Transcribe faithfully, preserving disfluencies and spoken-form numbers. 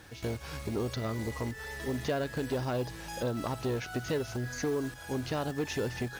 in Unterrang bekommen. Und ja, da könnt ihr halt, ähm, habt ihr spezielle Funktionen und ja, da wünsche ich euch viel Glück.